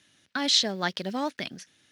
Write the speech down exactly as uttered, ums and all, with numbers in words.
I shall like it of all things.